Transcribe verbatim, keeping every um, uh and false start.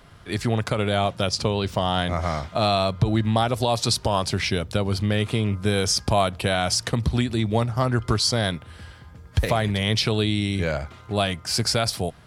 If you want to cut it out, that's totally fine. Uh-huh. Uh, but we might have lost a sponsorship that was making this podcast completely one hundred percent Paid. financially yeah. like successful.